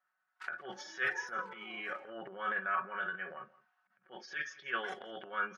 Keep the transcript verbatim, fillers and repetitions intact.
I pulled six of the old one and not one of the new one. I pulled six teal old ones